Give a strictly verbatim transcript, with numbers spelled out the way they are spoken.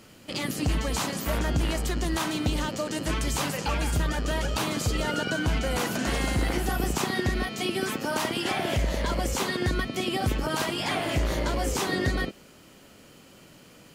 Answer your wishes, but nothing is tripping on me. Me, I go to the dishes. Always tryna butt in, she all up in my business. Cause I was chillin' at my Theo's party, yeah. I was chillin' at my Theo's party, yeah. I was chillin' at my